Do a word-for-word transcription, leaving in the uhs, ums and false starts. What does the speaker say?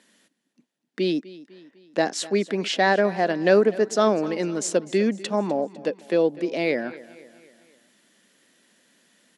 Beat. That sweeping shadow had a note of its own in the subdued tumult that filled the air.